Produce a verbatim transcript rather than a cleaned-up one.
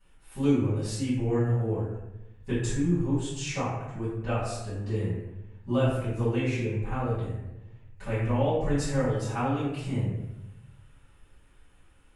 flew on the sea-borne horde. The two hosts shocked with dust and din, left of the Latian paladin, claimed all Prince Harold's howling kin.